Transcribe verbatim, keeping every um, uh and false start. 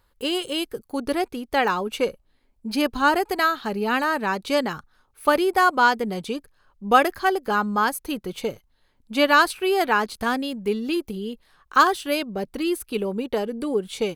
એ એક કુદરતી તળાવ છે જે ભારતના હરિયાણા રાજ્યના ફરીદાબાદ નજીક બડખલ ગામમાં સ્થિત છે, જે રાષ્ટ્રીય રાજધાની દિલ્હીથી આશરે બત્રીસ કિલોમીટર દૂર છે.